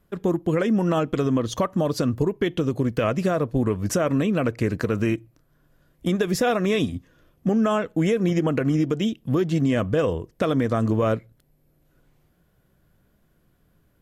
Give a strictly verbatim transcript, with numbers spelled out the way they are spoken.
பொறுப்புகளை முன்னாள் பிரதமர் ஸ்காட் மாரிசன் பொறுப்பேற்றது குறித்த அதிகாரப்பூர்வ விசாரணை நடக்க இருக்கிறது. இந்த விசாரணையை முன்னாள் உயர் நீதிமன்ற நீதிபதி வெர்ஜீனியா பெல் தலைமை தாங்குவார்.